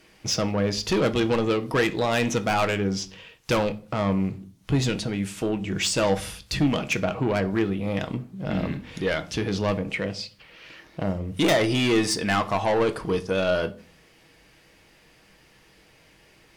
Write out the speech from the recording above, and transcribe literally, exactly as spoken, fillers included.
in some ways too. I believe one of the great lines about it is, "Don't um, please don't tell me you fooled yourself too much about who I really am." Um, yeah. To his love interest. Um, yeah, he is an alcoholic with a